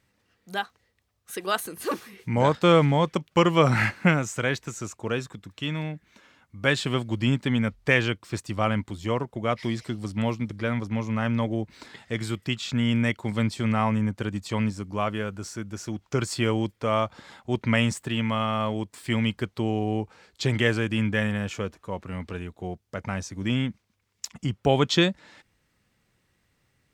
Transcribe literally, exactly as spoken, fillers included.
Да, съгласен съм. Моята, моята първа среща с корейското кино беше в годините ми на тежък фестивален позор, когато исках възможно да гледам възможно най-много екзотични, неконвенционални, нетрадиционни заглавия, да се, да се оттърся от, от мейнстрима, от филми като Ченгеза един ден и нещо е такова, примерно преди около петнайсет години и повече.